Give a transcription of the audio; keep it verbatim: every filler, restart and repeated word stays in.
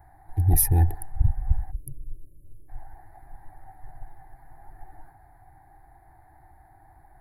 And he said,